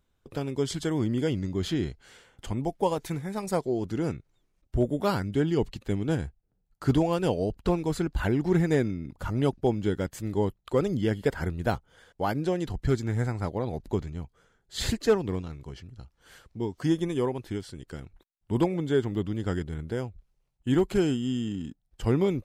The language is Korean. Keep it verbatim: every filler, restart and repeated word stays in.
다는 건 실제로 의미가 있는 것이 전복과 같은 해상사고들은 보고가 안 될 리 없기 때문에 그동안에 없던 것을 발굴해낸 강력범죄 같은 것과는 이야기가 다릅니다. 완전히 덮여지는 해상사고란 없거든요. 실제로 늘어나는 것입니다. 뭐 그 얘기는 여러 번 드렸으니까요. 노동 문제에 좀 더 눈이 가게 되는데요. 이렇게 이 젊은